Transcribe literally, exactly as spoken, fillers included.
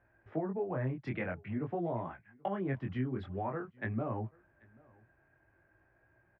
Affordable way to get a beautiful lawn. All you have to do is water and mow